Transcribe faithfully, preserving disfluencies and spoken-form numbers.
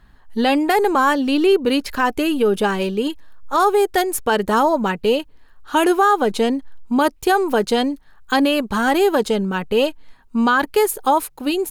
લંડનમાં Lillie Bridge ખાતે યોજાયેલી અવેતન સ્પર્ધાઓ માટે હળવા વજન, મધ્યમ વજન અને ભારે વજન માટે માર્કેસ્સ ઓફ ક્વીન્સ